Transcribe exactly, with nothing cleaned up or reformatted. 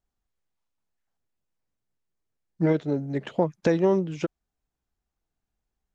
Ouais, t'en as donné que trois. Thaïlande,